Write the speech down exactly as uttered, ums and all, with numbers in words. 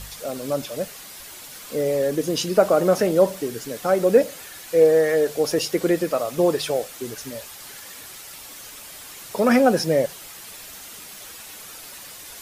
あの、なんでしょうね、えー、別に知りたくありませんよっていうですね、態度で、えー、こう接してくれてたらどうでしょうっていうですね、この辺がですね、